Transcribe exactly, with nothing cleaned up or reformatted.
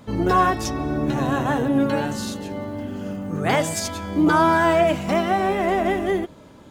mat and rest, rest my head.